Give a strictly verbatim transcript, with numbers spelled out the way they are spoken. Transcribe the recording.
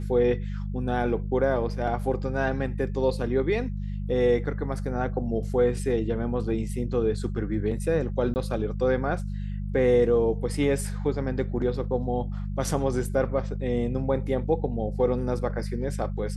fue una locura, o sea, afortunadamente todo salió bien. Eh, creo que más que nada como fue ese, llamémosle instinto de supervivencia, el cual nos alertó de más, pero pues sí es justamente curioso cómo pasamos de estar bas- en un buen tiempo, como fueron unas vacaciones, a pues